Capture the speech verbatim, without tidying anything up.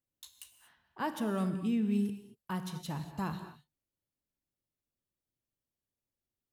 Achọrọ m iri achịcha taa.